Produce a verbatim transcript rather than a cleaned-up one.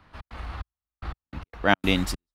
Round into